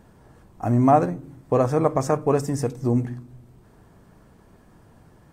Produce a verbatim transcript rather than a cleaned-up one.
a mi madre por hacerla pasar por esta incertidumbre.